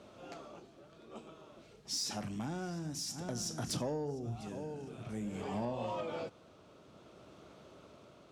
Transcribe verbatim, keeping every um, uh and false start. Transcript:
سرمست از عطای ریحان